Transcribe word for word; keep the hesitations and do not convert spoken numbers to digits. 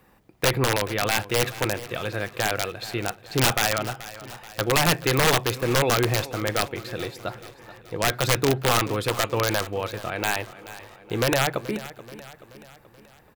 teknologia lähti eksponentiaaliselle käyrälle siinä, siinä päivänä. Ja kun lähdettiin nolla pilkku nolla yksi megapikselistä, niin vaikka se tuplaantuisi joka toinen vuosi tai näin, niin menee aika pitkä.